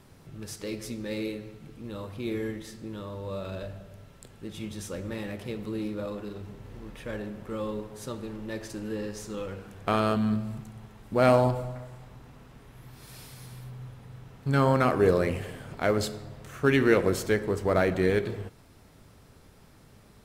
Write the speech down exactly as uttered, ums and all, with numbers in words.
mistakes you made, you know, here, just, you know, uh, that you just like, man, I can't believe I would have tried to grow something next to this, or? Um, well, no, not really. I was pretty realistic with what I did.